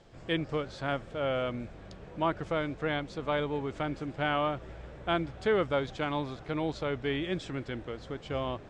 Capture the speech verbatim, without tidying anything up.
inputs have um, microphone preamps available with phantom power, and two of those channels can also be instrument inputs, which are